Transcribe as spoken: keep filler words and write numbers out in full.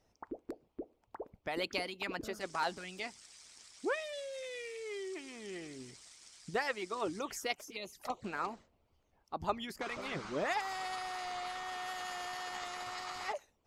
पहले कैरी के हम अच्छे से बाल धोएंगे। There we go, look sexy as fuck now। अब हम यूज करेंगे